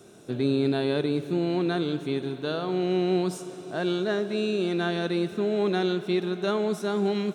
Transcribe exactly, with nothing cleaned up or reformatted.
الذين يرثون الفردوس الذين يرثون الفردوس هم